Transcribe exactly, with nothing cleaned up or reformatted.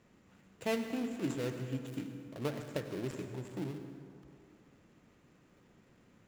Canteen food is relatively cheap. I'm not expect to always get good food.